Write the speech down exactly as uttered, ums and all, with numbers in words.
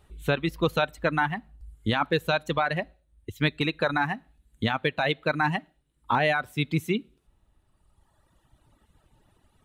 Service को search करना है, यहाँ पे सर्च बार है, इसमें क्लिक करना है, यहाँ पे टाइप करना है I R C T C.